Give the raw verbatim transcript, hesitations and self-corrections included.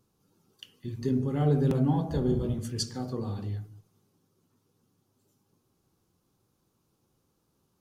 Il temporale della notte aveva rinfrescato l'aria.